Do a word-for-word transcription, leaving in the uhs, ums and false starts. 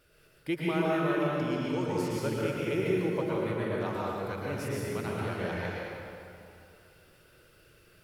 Kick مارنے والی team کو ریسیور کے گیند کو پکڑنے میں مداخلت کرنے سے منع کیا گیا ہے۔